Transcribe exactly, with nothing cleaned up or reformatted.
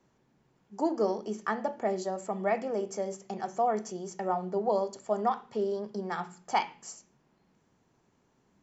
Google is under pressure from regulators and authorities around the world for not paying enough tax